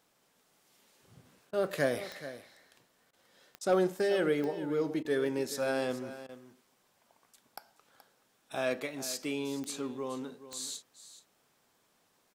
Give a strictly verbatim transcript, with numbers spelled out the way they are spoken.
Okay. Okay. So in theory, what we will be doing is um, uh, getting Steam to run